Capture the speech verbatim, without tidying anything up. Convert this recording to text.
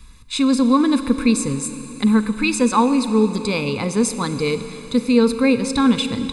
She was a woman of caprices, and her caprices always ruled the day, as this one did, to Theo's great astonishment.